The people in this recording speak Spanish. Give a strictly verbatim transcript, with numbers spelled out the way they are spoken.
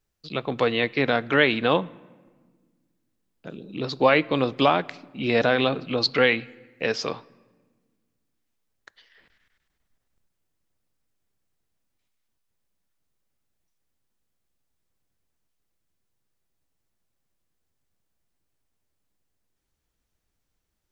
La compañía que era Grey, ¿no? Los white con los black y eran los, los Grey, eso.